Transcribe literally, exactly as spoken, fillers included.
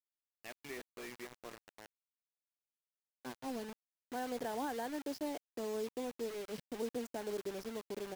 Estoy bien por... Ah, bueno. Bueno, mientras vamos hablando, entonces lo voy como que voy pensando porque no se me ocurre nada.